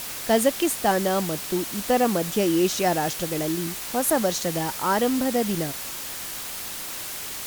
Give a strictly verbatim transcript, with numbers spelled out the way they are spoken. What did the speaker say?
ಕಝಕಿಸ್ತಾನ ಮತ್ತು ಇತರ ಮಧ್ಯ ಏಷ್ಯಾ ರಾಷ್ಟ್ರಗಳಲ್ಲಿ ಹೊಸ ವರ್ಷದ ಆರಂಭದ ದಿನ